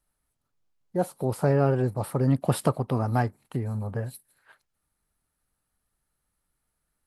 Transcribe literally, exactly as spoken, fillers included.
安く抑えられればそれに越したことがないっていうので、